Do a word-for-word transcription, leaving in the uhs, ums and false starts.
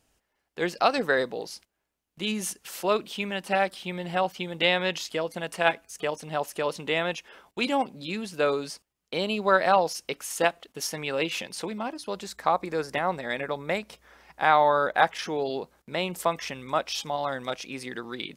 There's other variables. These float human attack, human health, human damage, skeleton attack, skeleton health, skeleton damage. We don't use those anywhere else except the simulation. So we might as well just copy those down there, and it'll make our actual main function much smaller and much easier to read.